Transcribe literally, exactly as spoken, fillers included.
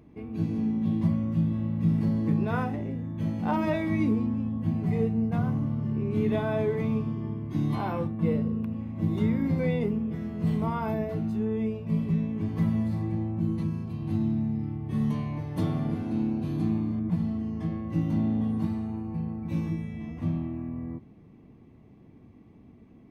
Good night, Irene. Good night, Irene. I'll get you in my dreams.